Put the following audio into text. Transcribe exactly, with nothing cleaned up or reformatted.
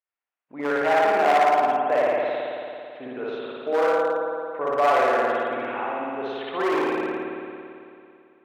We are happy now and thanks to the support providers behind the screen.